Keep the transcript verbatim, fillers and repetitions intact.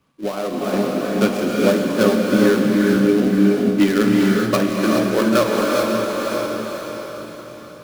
Wildlife such as white-tailed deer, deer, bison, or elk.